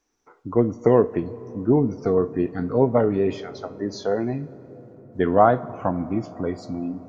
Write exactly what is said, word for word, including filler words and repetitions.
Gunthorpe, Goodthorpe and all variations of this surname derive from this place name.